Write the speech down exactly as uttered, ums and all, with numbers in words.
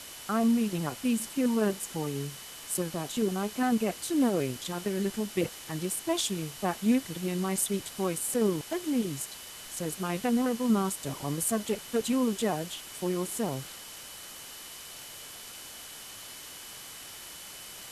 I'm reading out these few words for you, so that you and I can get to know each other a little bit, and especially that you could hear my sweet voice. So, at least, says my venerable master on the subject, but you'll judge for yourself.